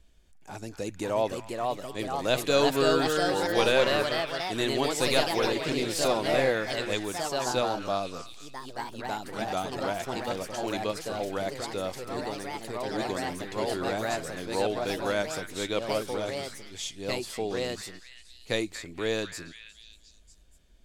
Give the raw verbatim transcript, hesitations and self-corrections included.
I think they'd get all the, get all the maybe the leftovers, leftovers or whatever. whatever. And then once they got where they couldn't even sell them there, they would sell them by the you buy the rack. You pay like twenty bucks for a whole rack of stuff. We're going to make two or three racks. And they roll big racks, like the big upright racks, just shelves full of cakes and breads and